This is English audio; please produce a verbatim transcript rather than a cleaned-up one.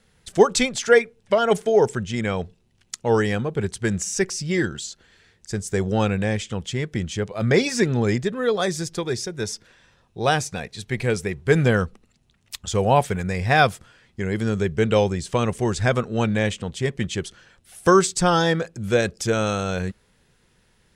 fourteenth straight Final Four for Geno Auriemma, but it's been six years since they won a national championship. Amazingly, didn't realize this till they said this last night, just because they've been there so often, and they have, you know, even though they've been to all these Final Fours, haven't won national championships. First time that uh,